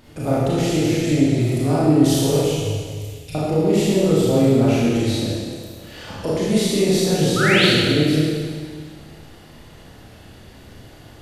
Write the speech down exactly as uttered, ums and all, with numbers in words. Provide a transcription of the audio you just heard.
wartości indywidualnym i społecznym, a pomyślnym rozwoju naszych ojczyzny. Oczywisty jest też związek między